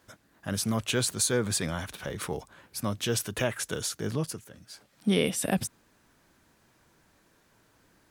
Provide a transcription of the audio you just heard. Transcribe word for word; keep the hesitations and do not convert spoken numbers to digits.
And it's not just the servicing I have to pay for. It's not just the tax disc. There's lots of things. Yes, absolutely.